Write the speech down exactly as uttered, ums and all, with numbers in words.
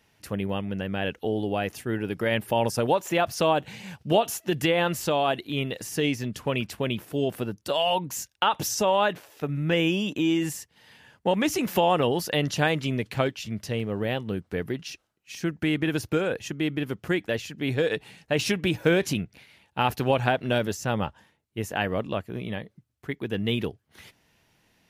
twenty-one when they made it all the way through to the grand final. So what's the upside? What's the downside in season twenty twenty-four for the Dogs? Upside for me is, well, missing finals and changing the coaching team around Luke Beveridge should be a bit of a spur, should be a bit of a prick. They should be hurt. They should be hurting after what happened over summer. Yes, A-Rod, like, you know, prick with a needle.